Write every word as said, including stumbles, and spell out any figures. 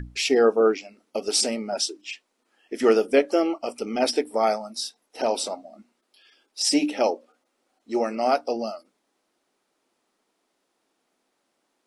share version of the same message. If you're the victim of domestic violence, tell someone. Seek help. You are not alone.